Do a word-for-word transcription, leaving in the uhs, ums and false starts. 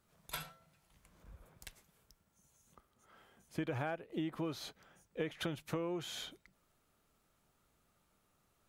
theta hat equals x transpose